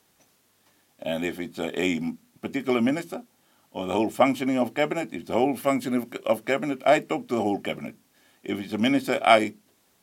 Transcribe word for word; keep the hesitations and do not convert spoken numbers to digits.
And if it's a, a particular minister or the whole functioning of cabinet, if the whole functioning of, of cabinet, I talk to the whole cabinet. If it's a minister, I